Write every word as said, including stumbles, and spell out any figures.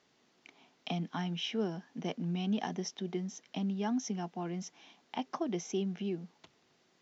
and I'm sure that many other students and young Singaporeans echo the same view